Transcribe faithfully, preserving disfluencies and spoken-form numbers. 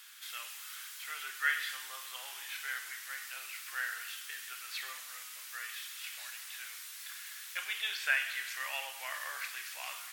So through the grace and love of the Holy Spirit, we bring those prayers into the throne room of grace this morning too. And we do thank you for all of our earthly fathers